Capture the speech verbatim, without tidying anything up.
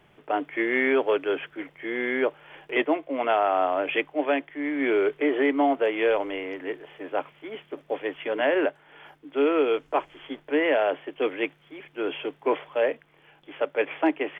peinture, de sculpture. Et donc, on a, j'ai convaincu euh, aisément d'ailleurs mais, les, ces artistes professionnels de participer à cet objectif de ce coffret qui s'appelle cinq S